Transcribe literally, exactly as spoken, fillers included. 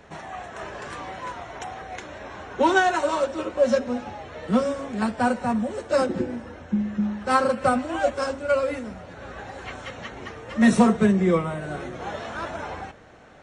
Una de las dos, tú no puedes ser... No, la tartamuda a esta altura. Tartamuda a esta altura de la vida. Me sorprendió, la verdad.